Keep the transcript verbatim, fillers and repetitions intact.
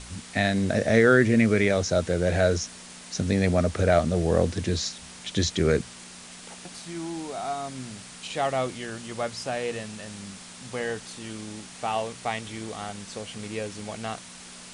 And I, I urge anybody else out there that has something they want to put out in the world to just to just do it. To um, shout out your, your website and, and where to follow find you on social medias and whatnot.